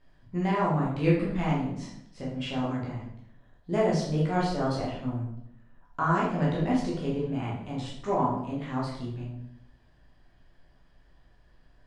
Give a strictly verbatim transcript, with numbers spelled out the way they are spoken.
"Now, my dear companions," said Michel Ardan, "let us make ourselves at home. I am a domesticated man and strong in housekeeping."